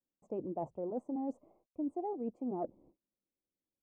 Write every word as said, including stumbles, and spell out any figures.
estate investor listeners, consider reaching out